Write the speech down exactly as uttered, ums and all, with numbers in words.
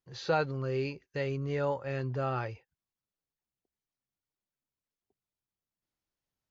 Suddenly they kneel and die.